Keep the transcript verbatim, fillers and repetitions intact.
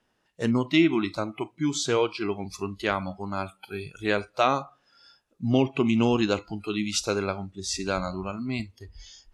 e notevoli, tanto più se oggi lo confrontiamo con altre realtà molto minori dal punto di vista della complessità naturalmente,